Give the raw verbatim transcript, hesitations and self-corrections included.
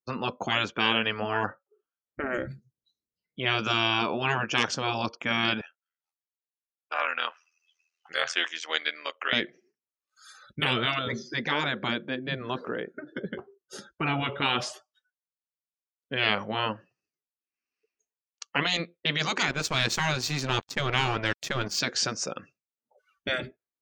doesn't look quite as bad anymore. Mm. You know, the whenever Jacksonville looked good, I don't know. Yeah, Syracuse win didn't look great. Right. No, that was, they, they got it, but it didn't look great. But at what cost? Yeah, well. I mean, if you look at it this way, I started the season off two and oh, and they're two and six since then. Yeah.